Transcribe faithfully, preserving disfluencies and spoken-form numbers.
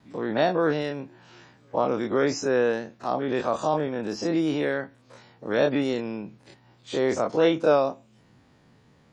remember him, one of the greatest uh, Talmidei Chachamim in the city here, Rebbe in Sheretz HaPleita.